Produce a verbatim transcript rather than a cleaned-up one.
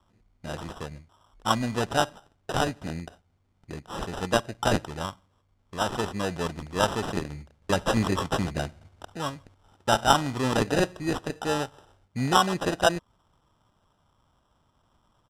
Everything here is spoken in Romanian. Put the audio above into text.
la Dusen. Am învățat typing, deci se dea pe type, da? Lasă snowboarding, lasă sailing, la cincizeci și cinci de ani. Dacă am vreun regret, este că n-am încercat